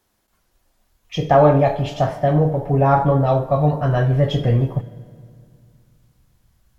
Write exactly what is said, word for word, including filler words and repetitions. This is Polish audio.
Czytałem jakiś czas temu popularną naukową analizę czytelników